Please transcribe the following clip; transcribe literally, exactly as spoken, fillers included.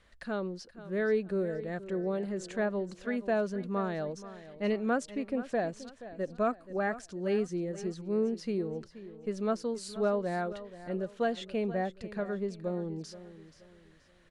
comes very good after one has traveled three thousand miles, and it must be confessed that Buck waxed lazy as his wounds healed, his muscles swelled out, and the flesh came back to cover his bones.